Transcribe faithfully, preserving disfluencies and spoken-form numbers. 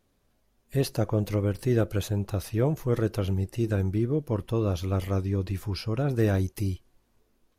Esta controvertida presentación fue retransmitida en vivo por todas las radiodifusoras de Haití.